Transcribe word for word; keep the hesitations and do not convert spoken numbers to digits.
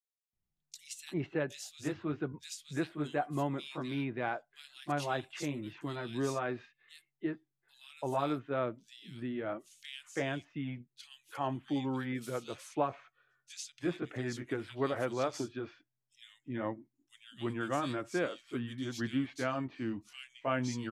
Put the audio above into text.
He said, this was, a, this was that moment for me that my life changed when I realized it. A lot of the, the uh, fancy tomfoolery, the, the fluff dissipated because what I had left was just, you know, when you're gone, that's it. So you reduce down to finding your